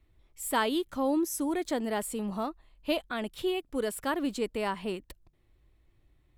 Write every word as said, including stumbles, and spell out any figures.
साइखौम सूरचंद्रा सिंह हे आणखी एक पुरस्कार विजेते आहेत.